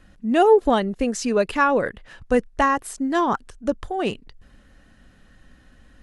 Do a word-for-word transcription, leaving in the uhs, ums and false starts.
No one thinks you a coward, but that's not the point.